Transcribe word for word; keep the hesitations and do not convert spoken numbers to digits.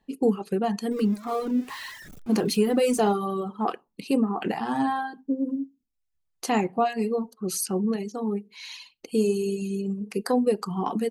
phù hợp với bản thân mình hơn. Và thậm chí là bây giờ họ khi mà họ đã, ưm, trải qua cái cuộc cuộc sống đấy rồi, thì cái công việc của họ bây